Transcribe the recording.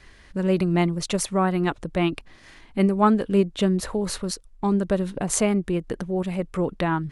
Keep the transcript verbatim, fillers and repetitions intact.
The leading man was just riding up the bank, and the one that led Jim's horse was on the bit of a sandbed that the water had brought down.